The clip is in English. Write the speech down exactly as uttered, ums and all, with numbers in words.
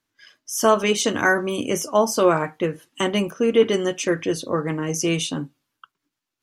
Salvation Army is also active and included in the church's organization.